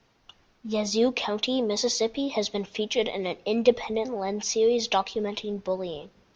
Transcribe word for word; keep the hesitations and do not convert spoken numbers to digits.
Yazoo County, Mississippi has been featured in an Independent Lens series documenting bullying.